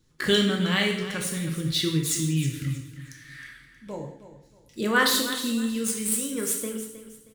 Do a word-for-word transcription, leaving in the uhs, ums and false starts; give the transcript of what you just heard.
Cana na educação infantil esse livro? Bom, eu acho que Os Vizinhos tem